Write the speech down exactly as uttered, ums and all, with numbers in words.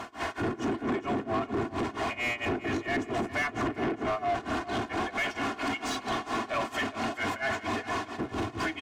something they don't want, and is the actual factor that uh, they measure the needs that'll fit the factory.